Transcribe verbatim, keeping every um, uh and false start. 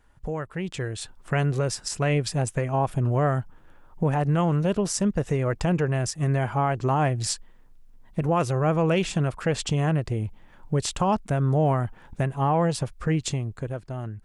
Poor creatures, friendless slaves as they often were, who had known little sympathy or tenderness in their hard lives. It was a revelation of Christianity which taught them more than hours of preaching could have done.